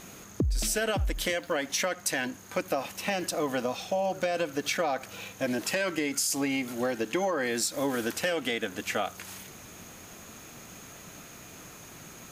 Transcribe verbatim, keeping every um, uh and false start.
To set up the Camp-Rite truck tent, put the tent over the whole bed of the truck and the tailgate sleeve where the door is over the tailgate of the truck.